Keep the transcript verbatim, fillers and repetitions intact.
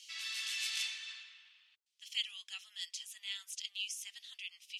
The federal government has announced a new seven hundred fifty